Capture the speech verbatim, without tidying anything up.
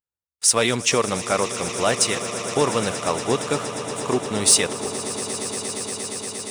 В своем черном коротком платье, порванных колготках, в крупную сетку.